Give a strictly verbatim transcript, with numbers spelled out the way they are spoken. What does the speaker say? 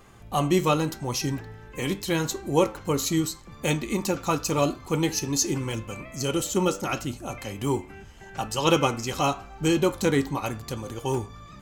Ambivalent motion. Eritreans work pursues and intercultural connections in Melbourne. ዘርሱ መጽናዕቲ አካይዱ ኣብ ዘገረባ ግዜኻ ብዶክተሬት ማዕርግ ተመሪቑ